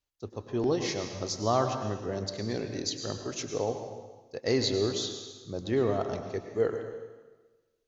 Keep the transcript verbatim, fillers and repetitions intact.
The population has large immigrant communities from Portugal, the Azores, Madeira and Cape Verde.